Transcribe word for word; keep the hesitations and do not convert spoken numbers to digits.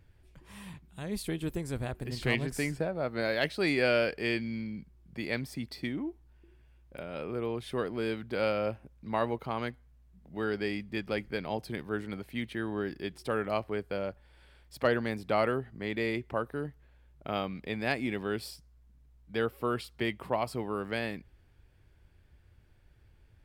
I stranger things have happened in stranger comics. Things have happened. Actually, uh, in the M C two, a uh, little short-lived uh, Marvel comic where they did like an alternate version of the future where it started off with uh, Spider-Man's daughter, Mayday Parker. Um, in that universe, their first big crossover event